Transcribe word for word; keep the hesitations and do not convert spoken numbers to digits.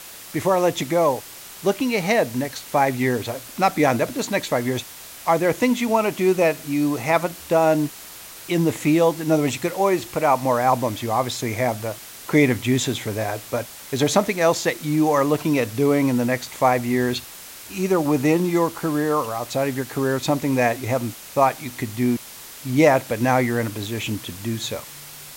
Before I let you go, looking ahead next five years, not beyond that, but just next five years, are there things you want to do that you haven't done in the field? In other words, you could always put out more albums. You obviously have the creative juices for that. But is there something else that you are looking at doing in the next five years, either within your career or outside of your career, something that you haven't thought you could do yet, but now you're in a position to do so?